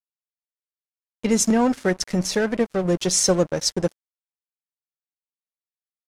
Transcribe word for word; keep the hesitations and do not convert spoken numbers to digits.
It is known for its conservative religious syllabus with a